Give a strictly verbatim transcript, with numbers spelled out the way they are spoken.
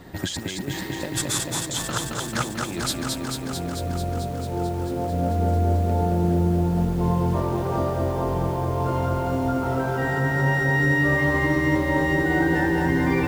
gesneden en geprogrammeerd.